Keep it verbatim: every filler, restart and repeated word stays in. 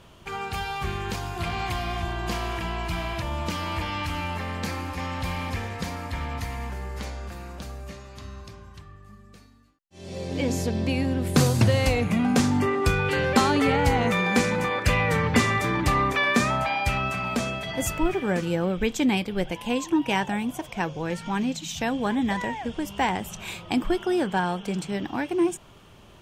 It's a beautiful day. Oh yeah. The sport of rodeo originated with occasional gatherings of cowboys wanting to show one another who was best, and quickly evolved into an organized